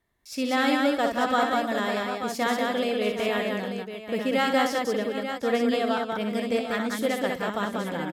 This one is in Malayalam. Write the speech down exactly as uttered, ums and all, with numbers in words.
ശിലായുഗ കഥാപാത്രങ്ങളായ പിശാചുക്കളെ വേട്ടയാടുന്ന ബഹിരാകാശകുലം തുടങ്ങിയവ രംഗത്തെ അനശ്വര കഥാപാത്രങ്ങളാണ്.